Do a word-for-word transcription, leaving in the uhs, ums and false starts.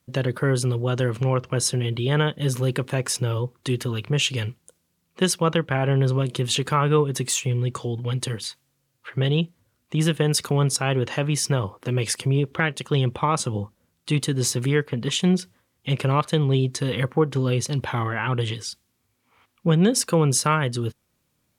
that occurs in the weather of northwestern Indiana is lake effect snow due to Lake Michigan. This weather pattern is what gives Chicago its extremely cold winters. For many, these events coincide with heavy snow that makes commute practically impossible due to the severe conditions and can often lead to airport delays and power outages. When this coincides with